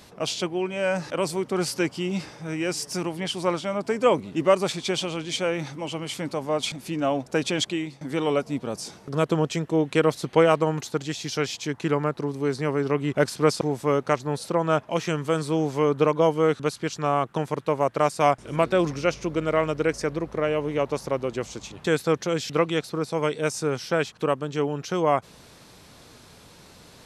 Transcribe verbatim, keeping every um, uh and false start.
A szczególnie rozwój turystyki jest również uzależniony od tej drogi. I bardzo się cieszę, że dzisiaj możemy świętować finał tej ciężkiej, wieloletniej pracy. Na tym odcinku kierowcy pojadą czterdzieści sześć kilometrów dwujezdniowej drogi ekspresów w każdą stronę, osiem węzłów drogowych, bezpieczna, komfortowa trasa. Mateusz Grzeszczuk, Generalna Dyrekcja Dróg Krajowych i Autostrady Oddział w Szczecinie. Jest to część drogi ekspresowej S sześć, która będzie łączyła